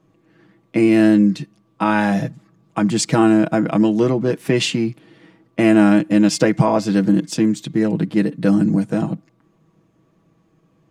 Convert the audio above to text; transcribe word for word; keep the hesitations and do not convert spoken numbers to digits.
and I I'm just kind of I'm, I'm a little bit fishy, and I and I stay positive, and it seems to be able to get it done without